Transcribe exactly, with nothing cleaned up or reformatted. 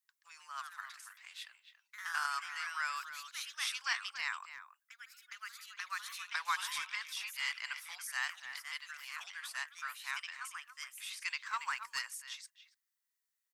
We love participation. Um, they wrote, she, she let me down. I watched two, I watched two bits she did in a full set, admittedly an older set, Growth Happens. If she's going to come like this, she's